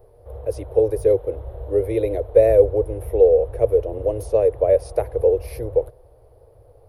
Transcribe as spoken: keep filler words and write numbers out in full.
as he pulled it open, revealing a bare wooden floor covered on one side by a stack of old shoebooks.